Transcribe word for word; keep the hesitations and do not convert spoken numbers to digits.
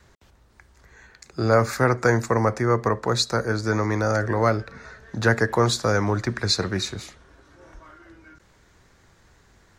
La oferta informativa propuesta es denominada global, ya que consta de múltiples servicios.